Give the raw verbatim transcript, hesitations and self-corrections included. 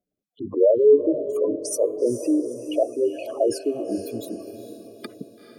To graduate from Southern High School in Tucson.